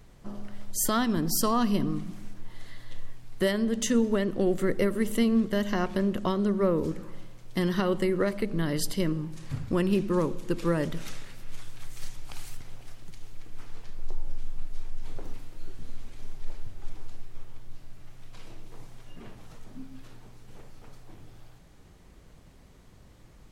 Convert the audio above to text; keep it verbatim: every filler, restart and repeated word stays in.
Simon saw him. Then the two went over everything that happened on the road and how they recognized him when he broke the bread.